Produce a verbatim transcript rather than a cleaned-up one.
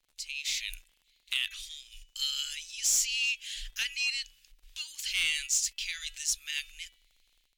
at home. Uh, you see, I needed both hands to carry this magnet.